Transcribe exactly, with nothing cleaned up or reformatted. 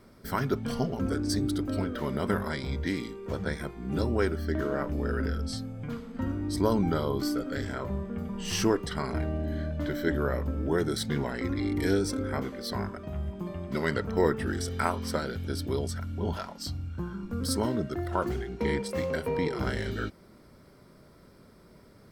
Find a poem that seems to point to another I E D, but they have no way to figure out where it is. Sloan knows that they have short time to figure out where this new I E D is and how to disarm it. Knowing that poetry is outside of his wheelhouse, Sloan and the department engaged the F B I and her